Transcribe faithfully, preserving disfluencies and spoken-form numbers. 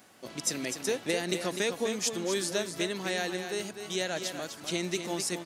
bitirmekti. Ve hani kafaya koymuştum, o yüzden benim hayalimde hep bir yer açmak, kendi konsept